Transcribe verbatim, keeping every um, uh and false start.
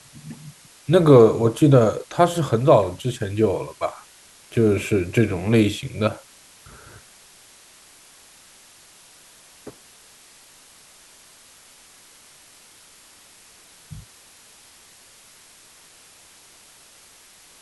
那个我记得它是很早之前就有了吧，就是这种类型的。